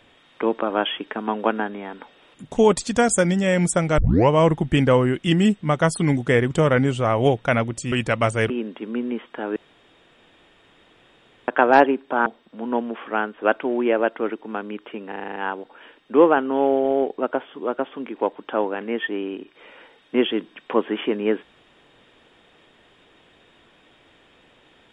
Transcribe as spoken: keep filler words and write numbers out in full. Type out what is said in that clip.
ndopavasvika mangwanani ano. Ko tichitarisa nenyaya yemusangano wava uri kupinda uyu, imi makasununguka here kutaura nezvavo kana kuti kuita basa iri? Ndi minista saka vari pa muno muFrance vatouya vatori kumameeting avo ndo vano vakasungikwa kutaura nezve nezve position yes